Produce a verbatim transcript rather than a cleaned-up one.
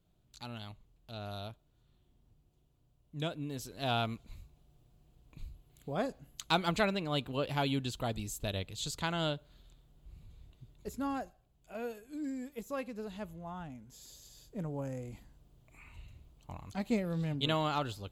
I don't know. Uh, nothing is. Um, what? I'm I'm trying to think like what how you describe the aesthetic. It's just kind of. It's not. Uh, it's like it doesn't have lines in a way. Hold on. I can't remember. You know what? I'll just look